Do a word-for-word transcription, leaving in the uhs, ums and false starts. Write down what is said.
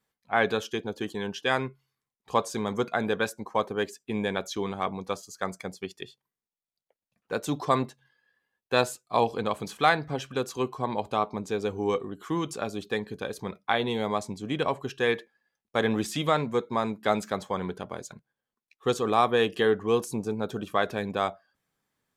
All das steht natürlich in den Sternen. Trotzdem, man wird einen der besten Quarterbacks in der Nation haben und das ist ganz, ganz wichtig. Dazu kommt, dass auch in der Offensive Line ein paar Spieler zurückkommen. Auch da hat man sehr, sehr hohe Recruits. Also ich denke, da ist man einigermaßen solide aufgestellt. Bei den Receivern wird man ganz, ganz vorne mit dabei sein. Chris Olave, Garrett Wilson sind natürlich weiterhin da.